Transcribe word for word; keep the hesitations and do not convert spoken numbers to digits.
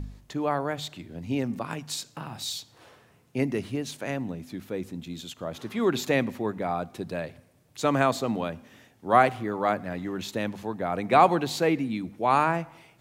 to our rescue, and He invites us into His family through faith in Jesus Christ. If you were to stand before God today, somehow, some way, right here, right now, you were to stand before God, and God were to say to you, why